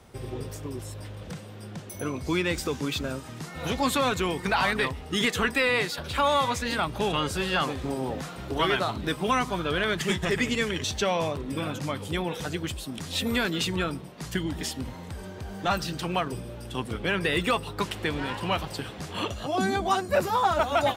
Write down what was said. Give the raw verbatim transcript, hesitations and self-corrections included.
여러분 보이넥스도 보이시나요? 무조건 써야죠. 근데 아 근데 이게 절대 샤, 샤워하고 쓰진 않고 저는 쓰지 않고 네. 보관할 겁니다. 네 보관할 겁니다. 왜냐면 저희 데뷔 기념일 진짜 이거는 정말 기념으로 가지고 싶습니다. 십 년, 이십 년 들고 있겠습니다. 난 진짜 정말로 저도요. 왜냐면 내 애교가 바뀌었기 때문에 정말 값져요. 오늘 관대사!